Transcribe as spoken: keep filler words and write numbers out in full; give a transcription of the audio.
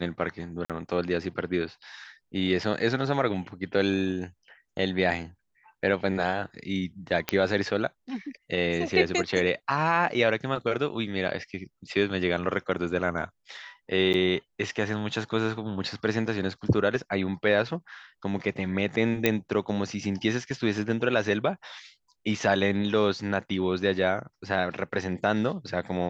en el parque, duraron todo el día así perdidos. Y eso, eso nos amargó un poquito el, el viaje. Pero pues nada, y ya que iba a salir sola, eh, sería súper chévere. Ah, y ahora que me acuerdo, uy, mira, es que sí, me llegan los recuerdos de la nada. Eh, es que hacen muchas cosas, como muchas presentaciones culturales. Hay un pedazo como que te meten dentro, como si sintieses que estuvieses dentro de la selva y salen los nativos de allá, o sea, representando, o sea, como